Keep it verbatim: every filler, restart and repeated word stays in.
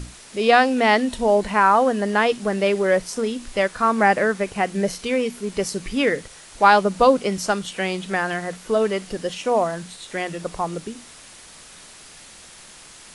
The young men told how, in the night when they were asleep, their comrade Ervic had mysteriously disappeared, while the boat in some strange manner had floated to the shore and stranded upon the beach.